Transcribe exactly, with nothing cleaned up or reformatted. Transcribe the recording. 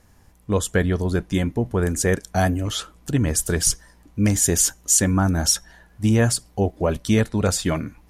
Los periodos de tiempo pueden ser años, trimestres, meses, semanas, días o cualquier duración.